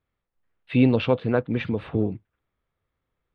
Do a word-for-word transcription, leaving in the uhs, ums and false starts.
في نشاط هناك مش مفهوم.